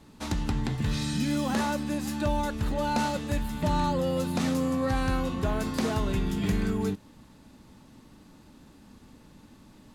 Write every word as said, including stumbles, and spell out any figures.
You have this dark cloud that follows you around. I'm telling you.